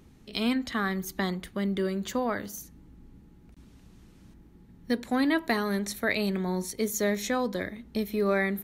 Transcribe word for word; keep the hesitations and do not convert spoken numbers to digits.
and time spent when doing chores. The point of balance for animals is their shoulder. If you are in